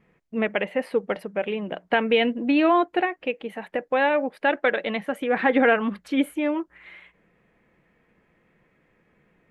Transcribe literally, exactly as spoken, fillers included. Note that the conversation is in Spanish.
me parece súper, súper linda. También vi otra que quizás te pueda gustar, pero en esa sí vas a llorar muchísimo.